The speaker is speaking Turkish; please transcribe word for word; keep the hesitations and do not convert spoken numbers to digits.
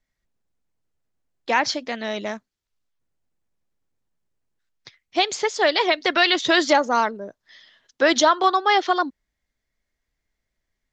Gerçekten öyle. Hem ses öyle hem de böyle söz yazarlığı. Böyle Can Bonomo'ya falan